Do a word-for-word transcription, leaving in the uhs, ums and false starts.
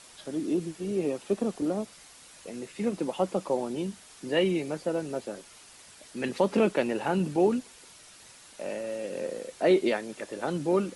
طريق ايه دي؟ هي الفكرة كلها ان الفيفا بتبقى حاطة قوانين، زي مثلا مثلا من فترة كان الهاند بول، آه اي يعني كانت الهاند بول